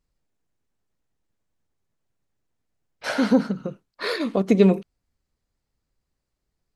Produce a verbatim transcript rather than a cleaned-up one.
어떻게 뭐